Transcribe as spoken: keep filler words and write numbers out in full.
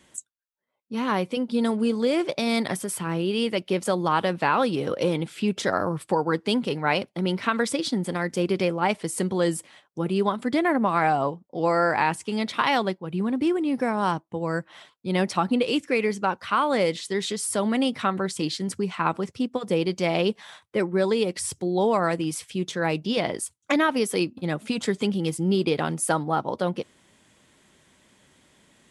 Yeah, I think, you know, we live in a society that gives a lot of value in future or forward thinking, right? I mean, conversations in our day to day life, as simple as, what do you want for dinner tomorrow? Or asking a child, like, what do you want to be when you grow up? Or, you know, talking to eighth graders about college. There's just so many conversations we have with people day to day that really explore these future ideas. And obviously, you know, future thinking is needed on some level. Don't get